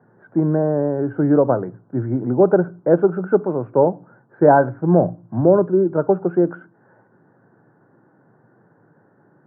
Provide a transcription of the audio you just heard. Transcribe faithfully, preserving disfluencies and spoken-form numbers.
στην, ε, στο Europa League. Τις λιγότερες έσοδες σε ποσοστό σε αριθμό. Μόνο τριακόσιες είκοσι έξι.